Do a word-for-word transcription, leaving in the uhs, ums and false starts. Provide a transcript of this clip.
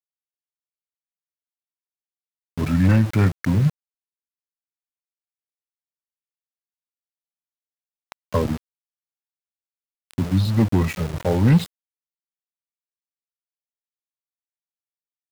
related to how. So this is the question. How is